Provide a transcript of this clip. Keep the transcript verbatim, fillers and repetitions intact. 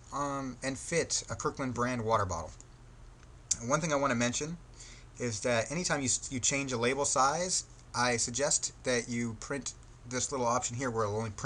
um, and fit a Kirkland brand water bottle. And one thing I want to mention is that anytime you, you change a label size, I suggest that you print this little option here where it'll only print